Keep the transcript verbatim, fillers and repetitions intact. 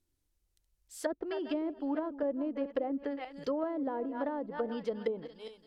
सतमीं गैं पूरा करने दे परैंत्त दोऐ लाड़ी मर्‌हाज बनी जंदे न।